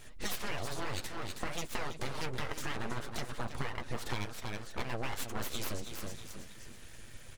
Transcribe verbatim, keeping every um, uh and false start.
His praise was right, for he felt that he had not had a more difficult part of his time, and the rest was easy.